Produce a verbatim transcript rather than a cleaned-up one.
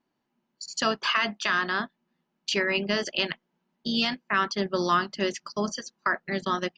Sotagyana, Geringas and Ian Fountain belonged to his closest partners on the